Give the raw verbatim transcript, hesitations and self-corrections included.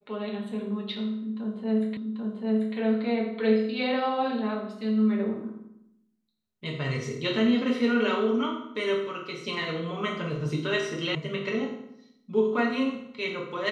poder hacer mucho. Entonces entonces, creo que prefiero la opción número uno. Me parece. Yo también prefiero la uno, pero porque si en algún momento necesito decirle a alguien que me crea, busco a alguien que lo pueda